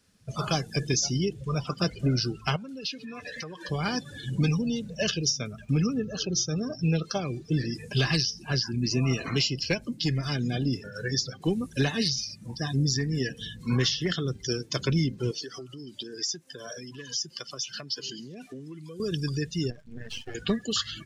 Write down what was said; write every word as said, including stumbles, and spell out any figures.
نفقات التسيير ونفقات اللجوء. عملنا شفنا توقعات من هنا لاخر السنه، من هنا لاخر السنه نلقاو اللي العجز عجز الميزانيه ماشي يتفاقم كما اعلن عليه رئيس الحكومه، العجز نتاع الميزانيه مش يخلط تقريب في حدود ستة الى ستة فاصلة خمسة بالمئة، والموارد الذاتيه مش تنقص،